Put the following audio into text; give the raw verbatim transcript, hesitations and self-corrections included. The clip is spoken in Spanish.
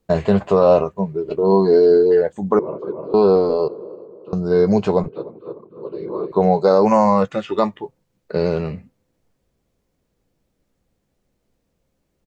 Eh, Tienes toda la razón. Desde luego que el fútbol es donde mucho contacto. Como cada uno está en su campo, eh,